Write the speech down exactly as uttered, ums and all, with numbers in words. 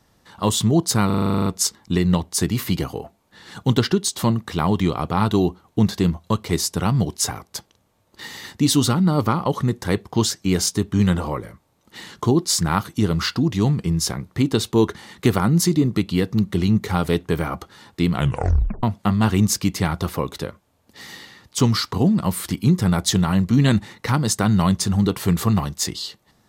Aus Mozarts Le Nozze di Figaro, unterstützt von Claudio Abbado und dem Orchestra Mozart. Die Susanna war auch Netrebkos erste Bühnenrolle. Kurz nach ihrem Studium in Sankt Petersburg gewann sie den begehrten Glinka-Wettbewerb, dem ein am Mariinsky-Theater folgte. Zum Sprung auf die internationalen Bühnen kam es dann neunzehnhundertfünfundneunzig.